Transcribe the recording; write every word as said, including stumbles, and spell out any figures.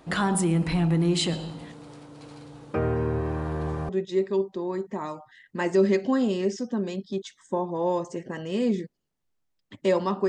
Kanzi and Pam Venetia. Do dia que eu tô e tal. Mas eu reconheço também que, tipo, forró, sertanejo é uma coisa